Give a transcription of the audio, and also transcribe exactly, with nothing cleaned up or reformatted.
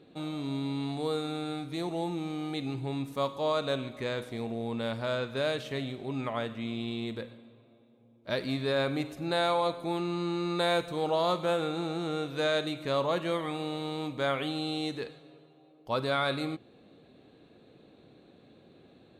منذر منهم فقال الكافرون هذا شيء عجيب أإذا متنا وكنا ترابا ذلك رجع بعيد قد علم